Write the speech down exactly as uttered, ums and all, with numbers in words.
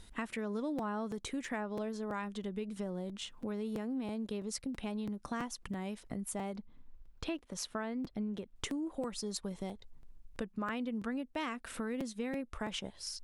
After a little while, the two travelers arrived at a big village, where the young man gave his companion a clasp knife and said, "Take this, friend, and get two horses with it. But mind and bring it back, for it is very precious."